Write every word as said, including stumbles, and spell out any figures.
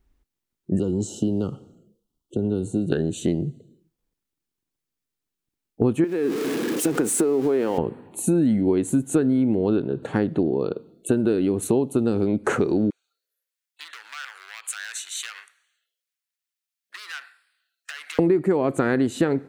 人心啊，真的是人心。我觉得这个社会哦，自以为是正义魔人的太多了，真的有时候真的很可恶。你就莫互我知影是谁，你若台中你叫我知影你谁，